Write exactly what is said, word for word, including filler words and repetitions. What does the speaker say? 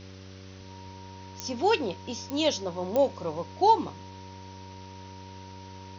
Сегодня из снежного мокрого кома